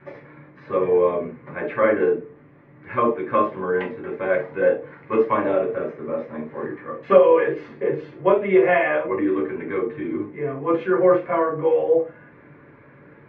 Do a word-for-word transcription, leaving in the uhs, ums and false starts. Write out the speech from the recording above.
So um, I try to help the customer into the fact that let's find out if that's the best thing for your truck. So it's it's what do you have? What are you looking to go to? Yeah, what's your horsepower goal?